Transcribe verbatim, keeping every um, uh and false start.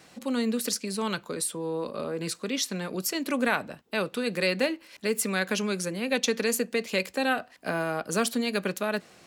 Puno industrijskih zona koje su neiskorištene u centru grada. Evo, tu je Gredelj, recimo ja kažem uvijek za njega, četrdeset pet hektara, uh, zašto njega pretvarati